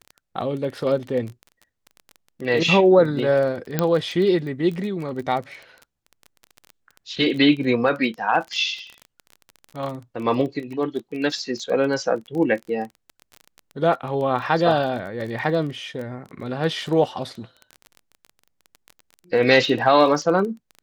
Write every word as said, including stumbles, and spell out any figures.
اقول لك سؤال تاني. ايه ماشي هو ال اديني. ايه هو الشيء اللي بيجري وما بيتعبش؟ شيء بيجري وما بيتعبش. اه. طب ما ممكن دي برضو تكون نفس السؤال اللي انا سألته لك يعني. لا، هو حاجة، صح. يعني حاجة مش ملهاش روح اصلا. آه، ماشي الهوا مثلا.